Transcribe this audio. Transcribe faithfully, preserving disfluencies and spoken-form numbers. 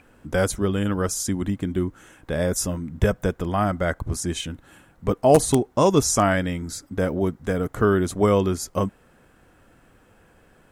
That's really interesting to see what he can do to add some depth at the linebacker position. But also other signings that would that occurred as well as uh,